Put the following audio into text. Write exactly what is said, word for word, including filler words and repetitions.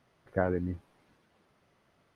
academy